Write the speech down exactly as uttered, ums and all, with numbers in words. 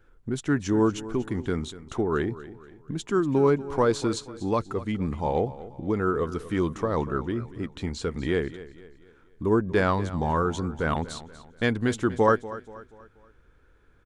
Mister George Pilkington's Tory, Mister Lloyd Price's Luck of Edenhall, winner of the Field Trial Derby, eighteen seventy-eight, Lord Downe's Mars and Bounce, and Mister Bart